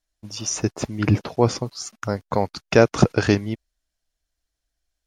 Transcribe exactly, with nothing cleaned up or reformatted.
dix-sept mille trois cent cinquante-quatre Rémy